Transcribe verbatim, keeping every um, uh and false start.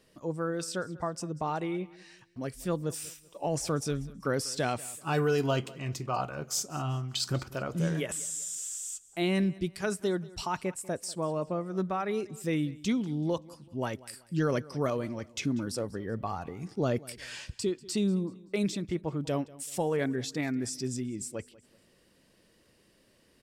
over certain parts of the body, like filled with all sorts of gross stuff. I really like antibiotics. Um, just gonna put that out there. Yes. And because they're pockets that swell up over the body, they do look like you're like growing like tumors over your body. Like to to ancient people who don't fully understand this disease, like